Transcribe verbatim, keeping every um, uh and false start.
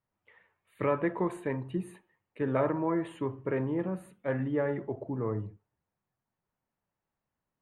Fradeko sentis, ke larmoj supreniras al liaj okuloj.